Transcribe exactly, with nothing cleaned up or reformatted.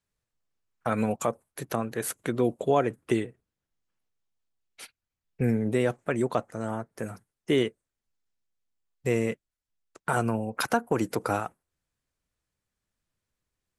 あの、買ってたんですけど、壊れて、うん、で、やっぱり良かったなってなって、で、あの、肩こりとか